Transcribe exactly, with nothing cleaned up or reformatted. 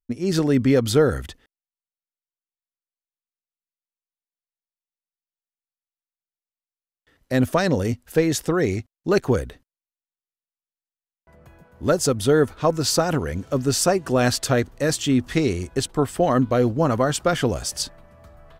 can easily be observed. And finally, phase three, liquid. Let's observe how the soldering of the sight glass type S G P is performed by one of our specialists.